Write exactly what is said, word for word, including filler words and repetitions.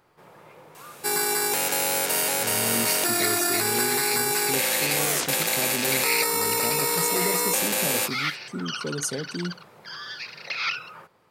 Mas vai ser, eu acho que é complicado, né? Mas dá pra sair dessa assim, cara. Acredito que vai dar certo e